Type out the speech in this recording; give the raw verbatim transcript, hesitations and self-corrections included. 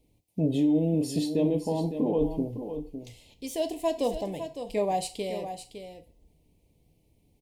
de um de sistema um econômico para o outro. outro. Isso é outro fator Isso também, é outro fator, que eu acho que é... Eu acho que é...